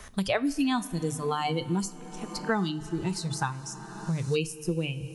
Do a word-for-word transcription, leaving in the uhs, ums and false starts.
Like everything else that is alive, it must be kept growing through exercise, or it wastes away.